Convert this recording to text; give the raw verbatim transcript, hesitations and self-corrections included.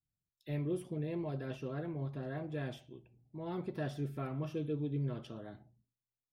امروز خونه مادرشوهر محترم جشن بود. ما هم که تشریف فرما شده بودیم ناچارا.